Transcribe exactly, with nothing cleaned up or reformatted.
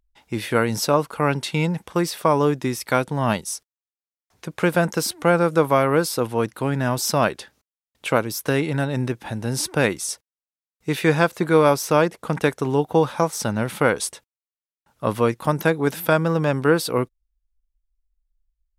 If you are in self-quarantine, please follow these guidelines. To prevent the spread of the virus, avoid going outside. Try to stay in an independent space. If you have to go outside, contact the local health center first. Avoid contact with family members or